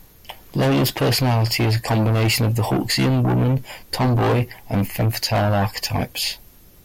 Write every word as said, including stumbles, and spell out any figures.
Lawyer's personality is a combination of the Hawksian woman, tomboy, and femme fatale archetypes.